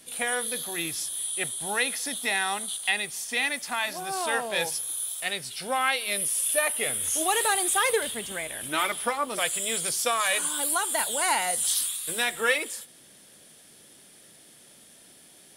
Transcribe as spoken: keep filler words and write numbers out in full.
care of the grease, it breaks it down, and it sanitizes Whoa. the surface, and it's dry in seconds. Well, what about inside the refrigerator? Not a problem. I can use the side. Oh, I love that wedge. Isn't that great?